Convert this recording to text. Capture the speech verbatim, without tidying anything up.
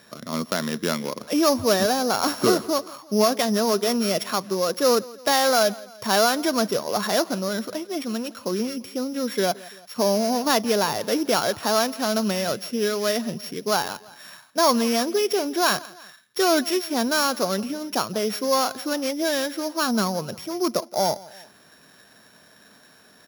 然后就再也没变过了。又回来了。对，我感觉我跟你也差不多，就待了台湾这么久了，还有很多人说，哎，为什么你口音一听就是从外地来的，一点台湾腔都没有？其实我也很奇怪啊。那我们言归正传，就是之前呢总是听长辈说说年轻人说话呢我们听不懂，